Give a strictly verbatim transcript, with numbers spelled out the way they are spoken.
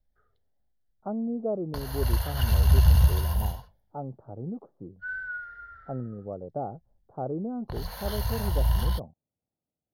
आंनि गारिनि बडि फाहामनाय बेसेनखौ लाना आं थारैनो खुसि। आंनि वालेटआ थारैनो आंखौ साबायखर होगासिनो दं।